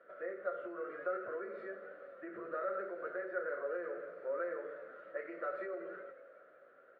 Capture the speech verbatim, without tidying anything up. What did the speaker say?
de esta suroriental provincia disfrutarán de competencias de rodeo, goleo, equitación,